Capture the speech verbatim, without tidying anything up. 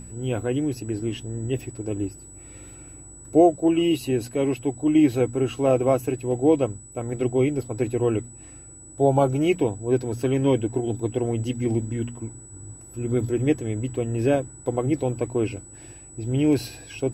необходимости без лишнего, нефиг туда лезть. По кулисе, скажу, что кулиса пришла двадцать третьего года, там и другой индекс, смотрите ролик. По магниту, вот этому соленоиду круглому, по которому дебилы бьют любыми предметами, бить его нельзя, по магниту он такой же. Изменилось что-то.